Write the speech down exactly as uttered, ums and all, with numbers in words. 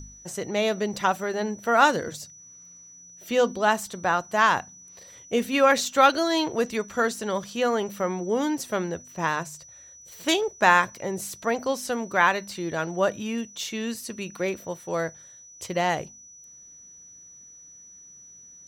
It may have been tougher than for others. Feel blessed about that. If you are struggling with your personal healing from wounds from the past, think back and sprinkle some gratitude on what you choose to be grateful for today.